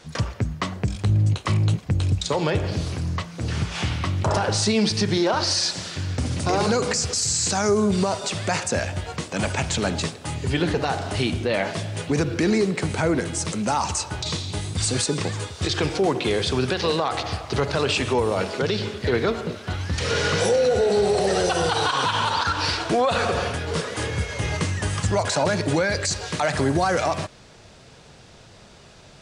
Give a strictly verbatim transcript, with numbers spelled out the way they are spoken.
So, mate, that seems to be us. It um, looks so much better than a petrol engine. If you look at that heat there. With a billion components and that, so simple. It's got forward gear, so with a bit of luck, the propeller should go around. Ready? Here we go. Oh! It's rock solid, it works. I reckon we wire it up.